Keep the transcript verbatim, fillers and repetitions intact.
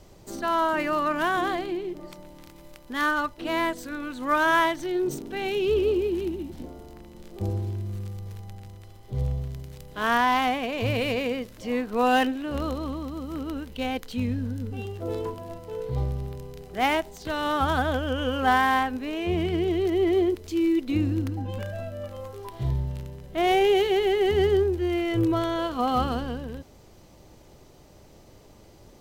Saw your eyes, now castles rise in space. I took one look at you, that's all I meant to do. And then my heart